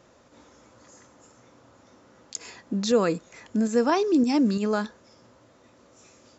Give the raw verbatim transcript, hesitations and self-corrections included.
джой называй меня мила